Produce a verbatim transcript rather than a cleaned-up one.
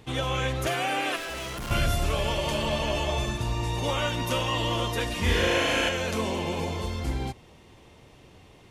Cuánto te quiero.